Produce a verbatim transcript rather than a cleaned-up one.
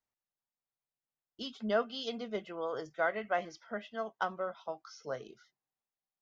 Each Nogi individual is guarded by his personal Umber Hulk slave.